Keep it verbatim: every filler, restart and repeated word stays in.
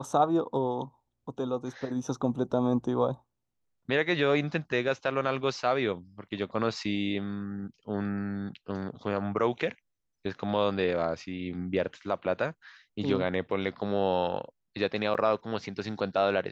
sabio o, o te lo desperdicias completamente igual. Mira que yo intenté gastarlo en algo sabio, porque yo conocí mm, un, un, fue un broker, que es como donde vas y inviertes la plata, y yo Sí, gané, ponle como, ya tenía ahorrado como ciento cincuenta dólares.